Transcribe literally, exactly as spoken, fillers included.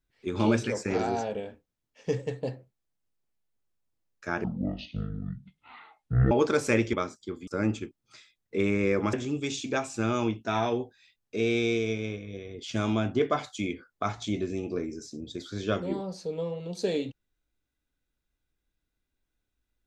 Eu amo Quem que é essas o séries, assim. cara? Cara, uma outra série que eu, que eu vi bastante é uma série de investigação e tal, é, chama De Partir, Partidas em inglês, assim. Não sei se você já viu. Nossa, não, não sei.